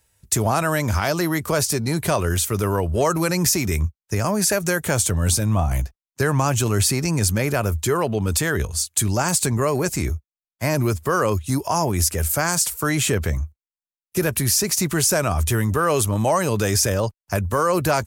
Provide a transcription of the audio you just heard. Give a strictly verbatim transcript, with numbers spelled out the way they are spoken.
To honoring highly requested new colors for their award-winning seating, they always have their customers in mind. Their modular seating is made out of durable materials to last and grow with you. And with Burrow, you always get fast, free shipping. Get up to sixty percent off during Burrow's Memorial Day sale at burrow dot